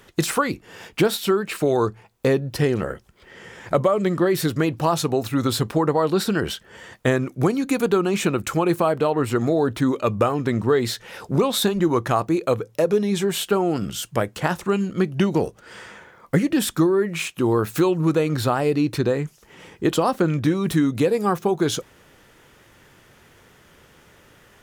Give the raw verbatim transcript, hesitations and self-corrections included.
It's free. Just search for Ed Taylor. Abounding Grace is made possible through the support of our listeners. And when you give a donation of twenty-five dollars or more to Abounding Grace, we'll send you a copy of Ebenezer Stones by Catherine McDougall. Are you discouraged or filled with anxiety today? It's often due to getting our focus